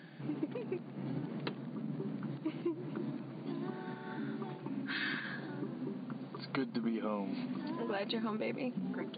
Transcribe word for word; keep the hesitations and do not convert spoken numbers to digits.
It's good to be home. I'm glad you're home, baby. Great.